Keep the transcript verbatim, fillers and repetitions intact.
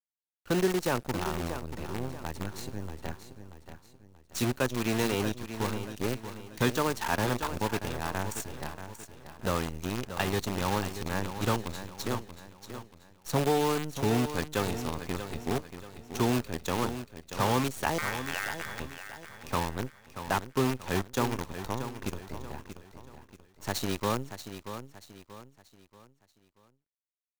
흔들리지 않고 마음을 먹은 대로 마지막 시간이다. 지금까지 우리는 애니토크와 함께 결정을 잘하는 방법에 대해 알아왔습니다. 널리 알려진 명언이지만 이런 것이죠. 성공은 좋은 결정에서 비롯되고 좋은 결정은 경험이 쌓이고 경험은 나쁜 결정으로부터 비롯된다. 사실 이건 사실 이건 사실 이건 사실 이건 사실 이건